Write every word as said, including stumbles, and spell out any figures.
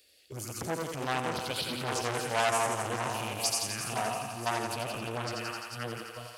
It was the perfect alignment, especially because there's a lot of lines up and the ones that aren't really